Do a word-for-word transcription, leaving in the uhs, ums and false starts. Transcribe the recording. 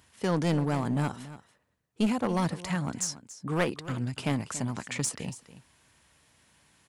filled in well enough. He had a lot of talents, great on mechanics and electricity.